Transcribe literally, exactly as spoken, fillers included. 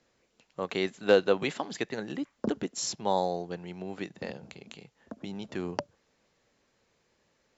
Okay, the the waveform is getting a little bit small when we move it there. Okay, okay. We need to